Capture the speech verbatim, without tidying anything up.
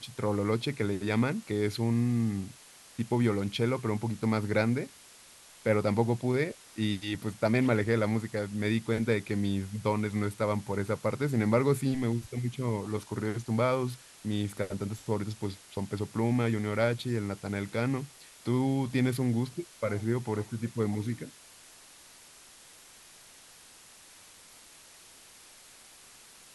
chitrololoche que le llaman, que es un tipo violonchelo, pero un poquito más grande, pero tampoco pude, y, y, pues también me alejé de la música, me di cuenta de que mis dones no estaban por esa parte, sin embargo sí me gustan mucho los corridos tumbados, mis cantantes favoritos pues son Peso Pluma, Junior H y el Natanael Cano. ¿Tú tienes un gusto parecido por este tipo de música?